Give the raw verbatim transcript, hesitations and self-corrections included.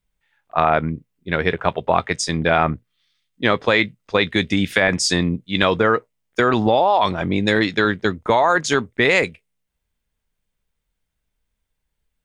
Um, you know, hit a couple buckets and, um, you know, played played good defense. And, you know, they're they're long. I mean, their their their guards are big.